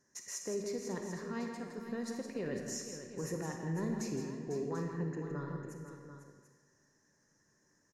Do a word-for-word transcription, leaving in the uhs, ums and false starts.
stated that the height of the first appearance was about ninety or one hundred miles.